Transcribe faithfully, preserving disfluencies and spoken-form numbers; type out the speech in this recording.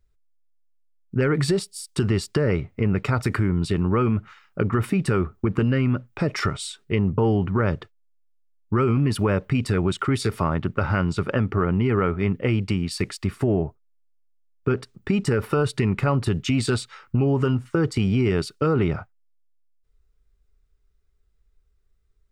There exists to this day in the catacombs in Rome a graffito with the name Petrus in bold red. Rome is where Peter was crucified at the hands of Emperor Nero in A D sixty-four. But Peter first encountered Jesus more than thirty years earlier.